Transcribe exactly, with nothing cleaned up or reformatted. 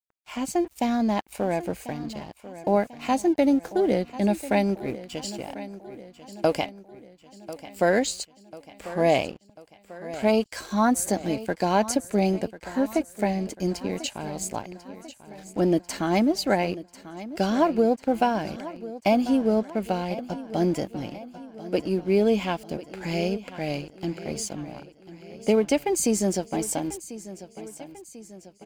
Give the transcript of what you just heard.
hasn't found that forever friend yet, or hasn't been included in a friend group just yet. Okay. First, pray. Pray constantly for God to bring the perfect friend into your child's life. When the time is right, God will provide, and He will provide abundantly. But you really have to pray, pray, and pray some more. There were different seasons of my son's